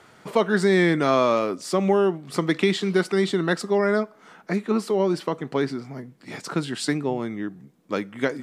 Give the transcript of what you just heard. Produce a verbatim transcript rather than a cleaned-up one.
Fuckers in uh, somewhere, some vacation destination in Mexico right now. He goes to all these fucking places. I'm like, yeah, it's because you're single and you're like, you got